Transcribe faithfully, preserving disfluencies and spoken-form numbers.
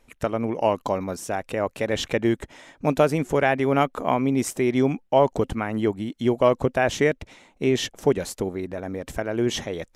talanul alkalmazzák-e a kereskedők, mondta az Inforádiónak a minisztérium alkotmányjogi jogalkotásért és fogyasztóvédelemért felelős helyettese.